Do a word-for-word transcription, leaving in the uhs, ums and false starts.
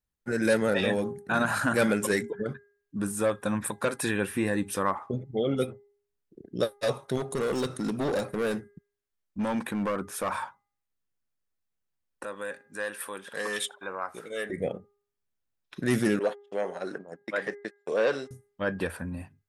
اللاما اللي ايه هو انا جمل زي الجمل. بالظبط، انا مفكرتش غير فيها دي بصراحة. كنت بقول لك، لا كنت ممكن اقول لك لبوقة كمان. ممكن برضه صح. طب زي الفل، خش ايش اللي بعده. سؤالي بقى؟ ليفل الوحش بقى يا معلم، هديك ود حتة سؤال. ودي يا فنان.